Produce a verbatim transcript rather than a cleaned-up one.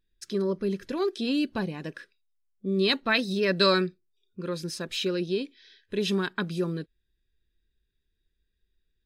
Скинула по электронке и порядок. «Не поеду», — грозно сообщила ей, прижимая объемный